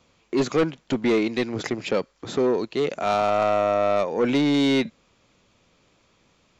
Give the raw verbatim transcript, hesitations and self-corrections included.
It's going to be an Indian Muslim shop. So okay, uh, only